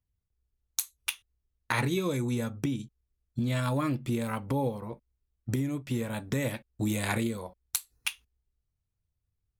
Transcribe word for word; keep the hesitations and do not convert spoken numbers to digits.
aryo i wi abic nyawang pyeraboro bino pyera adek wiye aryo.